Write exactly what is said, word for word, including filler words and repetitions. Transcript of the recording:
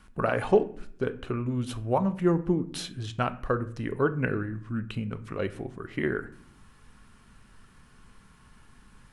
But I hope that to lose one of your boots is not part of the ordinary routine of life over here.